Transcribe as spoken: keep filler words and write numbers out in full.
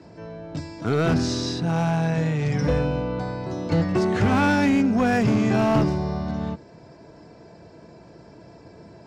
A siren is crying way off